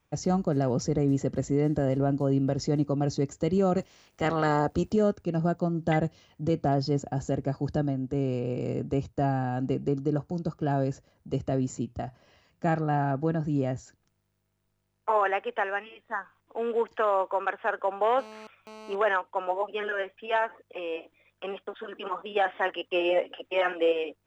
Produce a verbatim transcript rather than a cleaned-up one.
Con la vocera y vicepresidenta del Banco de Inversión y Comercio Exterior, Carla Pitiot, que nos va a contar detalles acerca justamente de, esta, de, de, de los puntos claves de esta visita. Carla, buenos días. Hola, ¿qué tal, Vanessa? Un gusto conversar con vos. Y bueno, como vos bien lo decías, eh, en estos últimos días ya que, que, que quedan de,